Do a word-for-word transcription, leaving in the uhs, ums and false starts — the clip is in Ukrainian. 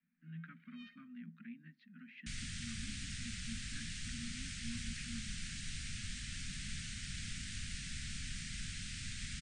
Православний українець розчистив синагогу від сміття і привернув увагу чиновників.